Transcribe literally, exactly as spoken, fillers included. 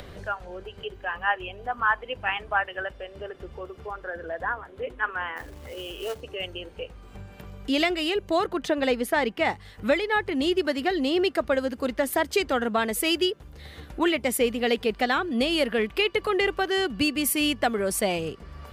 அவங்க ஒதுக்கி இருக்காங்க. அது எந்த மாதிரி பயன்பாடுகளை பெண்களுக்கு கொடுக்கும்ன்றதுலதான் வந்து நம்ம யோசிக்க வேண்டியிருக்கு. இலங்கையில் போர்க்குற்றங்களை விசாரிக்க வெளிநாட்டு நீதிபதிகள் நியமிக்கப்படுவது குறித்த சர்ச்சை தொடர்பான செய்தி உள்ளிட்ட செய்திகளை கேட்கலாம். நேயர்கள் கேட்டுக்கொண்டிருப்பது பிபிசி தமிழோசை.